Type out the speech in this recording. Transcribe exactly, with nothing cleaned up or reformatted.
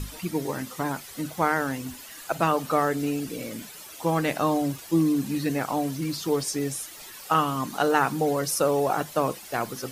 people were inqu- inquiring about gardening and growing their own food, using their own resources um, a lot more. So I thought that was a